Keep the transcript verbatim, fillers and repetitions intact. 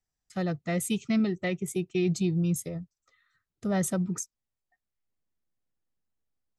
अच्छा लगता है, सीखने मिलता है किसी के जीवनी से। तो वैसा बुक्स।